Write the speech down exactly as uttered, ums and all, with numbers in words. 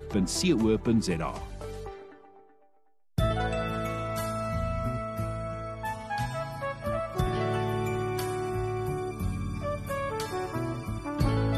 punt co punt za.